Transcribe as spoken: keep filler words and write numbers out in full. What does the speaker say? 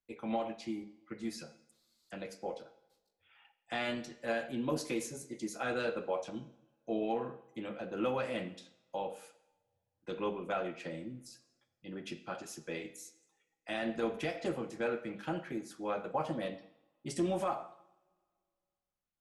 a commodity producer and exporter. And uh, in most cases, it is either at the bottom or, you know, at the lower end of the global value chains in which it participates. And the objective of developing countries who are at the bottom end is to move up.